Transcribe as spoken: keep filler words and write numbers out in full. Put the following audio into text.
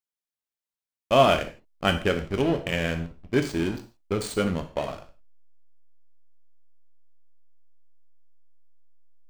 Hi, I'm Kevin Kittle, and this is The Cinema File.